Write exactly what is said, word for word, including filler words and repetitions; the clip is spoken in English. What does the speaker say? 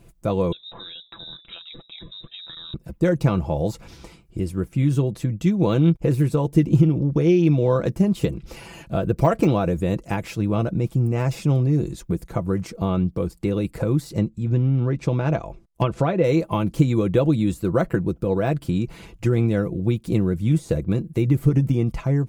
fellow at their town halls, his refusal to do one has resulted in way more attention. Uh, the parking lot event actually wound up making national news with coverage on both Daily Kos and even Rachel Maddow. On Friday, on K U O W's The Record with Bill Radke, during their Week in Review segment, they devoted the entire